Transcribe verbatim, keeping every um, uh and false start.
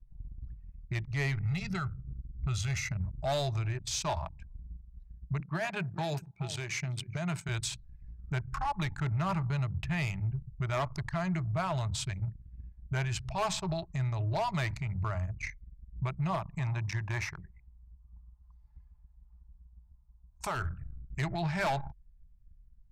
It gave neither position all that it sought, but granted both positions benefits that probably could not have been obtained without the kind of balancing that is possible in the lawmaking branch, but not in the judiciary. Third, it will help